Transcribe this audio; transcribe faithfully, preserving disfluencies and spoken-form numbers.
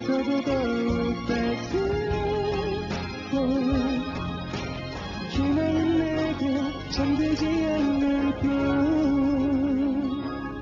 todo dolce 기나는 내게 잠들지 않는 꿈